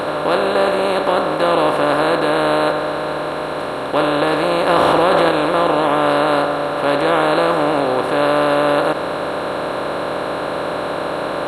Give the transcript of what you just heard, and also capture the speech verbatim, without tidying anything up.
والذي قدر فهدى والذي أخرج المرعى فجعله